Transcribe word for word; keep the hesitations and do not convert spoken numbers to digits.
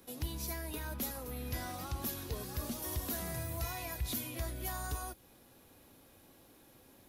你想要的温柔，我不问，我要去拥有。